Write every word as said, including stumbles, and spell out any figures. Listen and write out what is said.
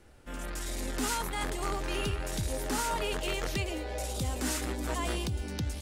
Można tu być, powoli i żyć.